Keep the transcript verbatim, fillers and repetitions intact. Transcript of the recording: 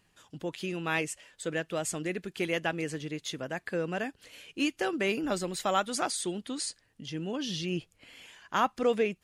um pouquinho mais sobre a atuação dele, porque ele é da mesa diretiva da Câmara. E também nós vamos falar dos assuntos de Mogi. Aproveitando